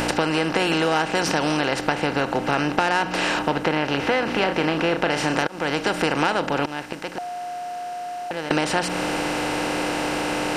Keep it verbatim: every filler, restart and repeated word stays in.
correspondiente y lo hacen según el espacio que ocupan. Para obtener licencia tienen que presentar un proyecto firmado por un arquitecto de mesas